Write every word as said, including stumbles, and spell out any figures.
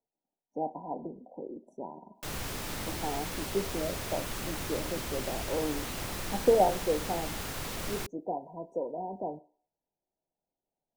只要把它领回家。我反而是这些小细节会觉得，哦，他虽然嘴上不只赶他走，但他赶